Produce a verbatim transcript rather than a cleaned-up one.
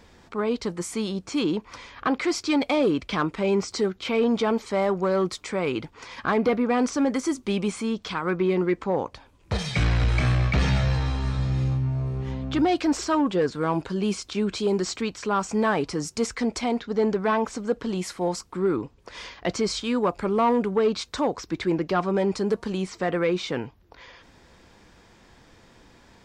Rate of the C E T, and Christian Aid campaigns to change unfair world trade. I'm Debbie Ransom, and this is B B C Caribbean Report. Jamaican soldiers were on police duty in the streets last night as discontent within the ranks of the police force grew. At issue were prolonged wage talks between the government and the Police Federation.